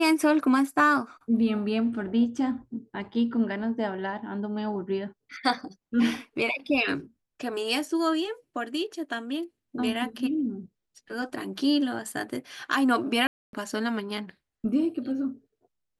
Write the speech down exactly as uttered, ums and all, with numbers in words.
Bien, Sol, ¿cómo has estado? Bien, bien, por dicha. Aquí con ganas de hablar, ando muy aburrida. Viera que, que mi día estuvo bien, por dicha también. Ay, qué Viera que bien. estuvo tranquilo, bastante. Ay, no, viera lo que pasó en la mañana. Dije, ¿qué pasó?